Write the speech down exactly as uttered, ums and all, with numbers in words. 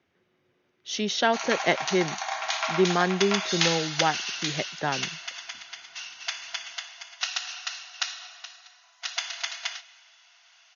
She shouted at him, demanding to know what he had done.